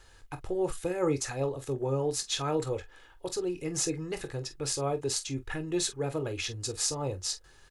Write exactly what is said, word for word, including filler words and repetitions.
A poor fairy tale of the world's childhood, utterly insignificant beside the stupendous revelations of science.